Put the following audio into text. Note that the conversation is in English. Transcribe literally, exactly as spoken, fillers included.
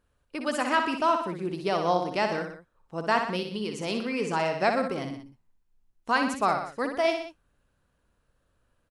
It was a happy thought for you to yell all together, for that made me as angry as I have ever been. Fine sparks, weren't they?